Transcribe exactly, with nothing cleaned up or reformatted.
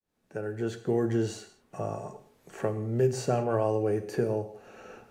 that are just gorgeous uh, from midsummer all the way till